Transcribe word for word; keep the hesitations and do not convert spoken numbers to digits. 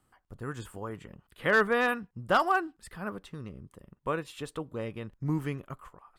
but they were just voyaging. Caravan, that one is kind of a two-name thing, but it's just a wagon moving across.